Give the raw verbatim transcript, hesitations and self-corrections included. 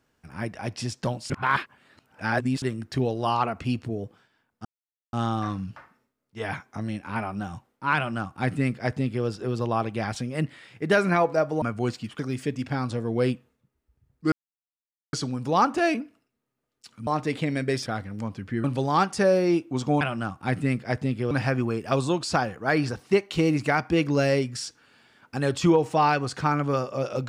I I just don't see uh, these things to a lot of people. Um, yeah, I mean, I don't know. I don't know. I think I think it was it was a lot of gassing, and it doesn't help that my voice keeps quickly fifty pounds overweight. Listen, when Villante, Villante came in basically, I'm going through puberty. When Villante was going, I don't know. I think I think it was a heavyweight. I was a little excited, right? He's a thick kid. He's got big legs. I know two oh five was kind of a, a, a